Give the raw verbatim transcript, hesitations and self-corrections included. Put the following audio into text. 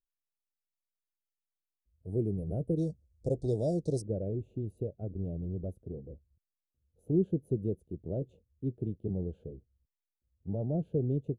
В иллюминаторе проплывают разгорающиеся огнями небоскребы. Слышится детский плач и крики малышей. Мамаша мечет